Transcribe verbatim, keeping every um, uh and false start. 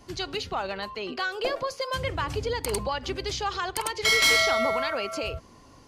চব্বিশ পরগনাতেই। গাঙ্গেয় পশ্চিমবঙ্গের বাকি জেলাতেও বজ্রবিদ্যুৎ সহ হালকা মাঝারি বৃষ্টির সম্ভাবনা রয়েছে।